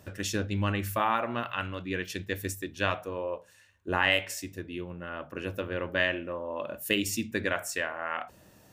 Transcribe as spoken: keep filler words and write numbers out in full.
la crescita di Money Farm, hanno di recente festeggiato la exit di un progetto davvero bello, Faceit, grazie a